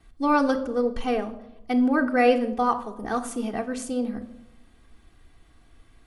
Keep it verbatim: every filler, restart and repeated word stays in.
Laura looked a little pale, and more grave and thoughtful than Elsie had ever seen her.